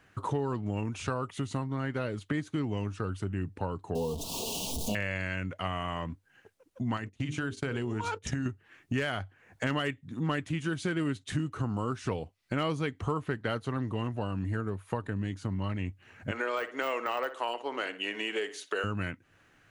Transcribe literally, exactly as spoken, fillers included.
parkour loan sharks or something like that. It's basically loan sharks that do parkour. And um, my teacher said it was what? too, yeah. And my my teacher said it was too commercial. And I was like, perfect. That's what I'm going for. I'm here to fucking make some money. And they're like, no, not a compliment. You need to experiment.